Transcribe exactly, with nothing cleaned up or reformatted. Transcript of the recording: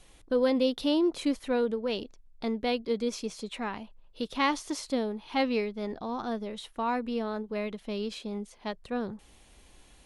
But when they came to throw the weight, and begged Odysseus to try, he cast a stone heavier than all others far beyond where the Phaeacians had thrown.